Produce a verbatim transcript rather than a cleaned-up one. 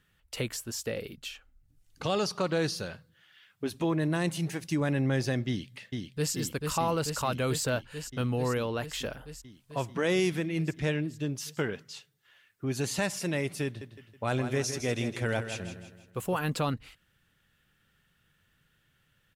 takes the stage. Carlos Cardoso was born in nineteen fifty-one in Mozambique. This is the Carlos Cardoso Memorial Lecture. Of brave and independent spirit, who was assassinated while investigating corruption. Before Anton